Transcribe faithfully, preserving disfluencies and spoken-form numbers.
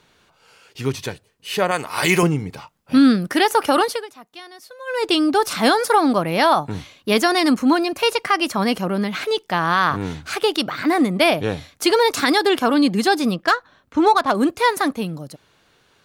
이거 진짜 희한한 아이러니입니다. 음, 그래서 결혼식을 작게 하는 스몰 웨딩도 자연스러운 거래요. 음. 예전에는 부모님 퇴직하기 전에 결혼을 하니까 음. 하객이 많았는데 예. 지금은 자녀들 결혼이 늦어지니까 부모가 다 은퇴한 상태인 거죠.